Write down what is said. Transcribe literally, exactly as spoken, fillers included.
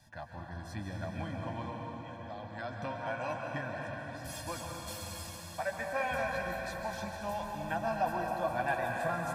porque en silla era muy incómodo, estaba muy alto, pero tiene razón. Bueno, para empezar el expósito, Nadal ha vuelto a ganar en Francia.